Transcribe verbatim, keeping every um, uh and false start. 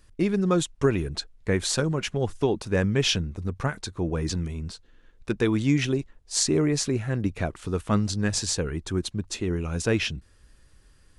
Even the most brilliant gave so much more thought to their mission than the practical ways and means, that they were usually seriously handicapped for the funds necessary to its materialization.